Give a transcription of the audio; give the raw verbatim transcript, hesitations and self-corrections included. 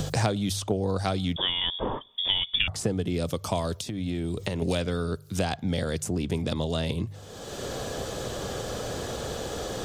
how you score, how you proximity of a car to you, and whether that merits leaving them a lane.